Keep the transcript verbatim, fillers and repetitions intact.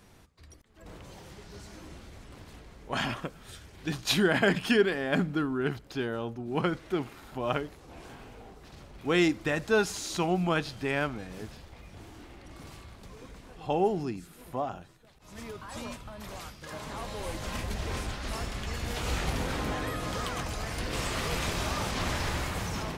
Wow. The dragon and the Rift Herald. What the fuck? Wait, that does so much damage. Holy fuck.